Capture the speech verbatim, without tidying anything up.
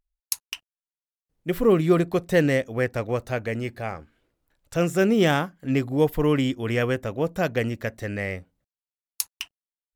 Nĩ bũrũri ũrĩkũ tene wetagwo Tanganyika? Tanzania nĩguo bũrũri ũrĩa wetagwo Tanganyika tene.